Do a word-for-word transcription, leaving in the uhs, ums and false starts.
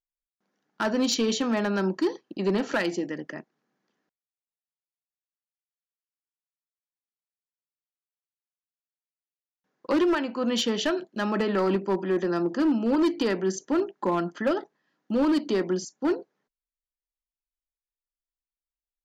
അതിനുശേഷം വേണം നമുക്ക് ഇതിനെ ഫ്രൈ ചെയ്തെടുക്കാൻ. ഒരു മണിക്കൂറിന് ശേഷം നമ്മുടെ ലോലിപോപ്പിലോട്ട് നമുക്ക് മൂന്ന് ടേബിൾ സ്പൂൺ കോൺഫ്ലോർ, മൂന്ന് ടേബിൾ സ്പൂൺ